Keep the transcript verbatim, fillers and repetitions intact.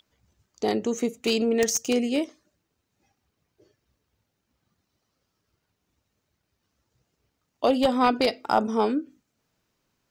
Ten to fifteen minutes के लिए। और यहाँ पे अब हम